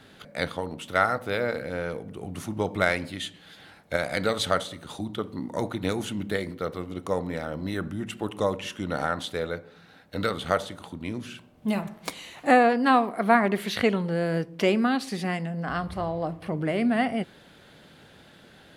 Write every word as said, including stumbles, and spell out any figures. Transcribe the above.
En gewoon op straat, hè, uh, op, de, op de voetbalpleintjes. Uh, en dat is hartstikke goed. Dat ook in Hilversum betekent dat, dat we de komende jaren meer buurtsportcoaches kunnen aanstellen. En dat is hartstikke goed nieuws. Ja, uh, nou er waren er verschillende thema's. Er zijn een aantal uh, problemen, hè.